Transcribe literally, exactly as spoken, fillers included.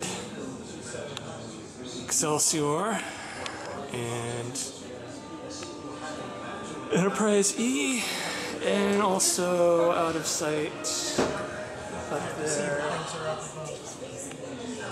Excelsior and Enterprise E, and also Out of Sight up there.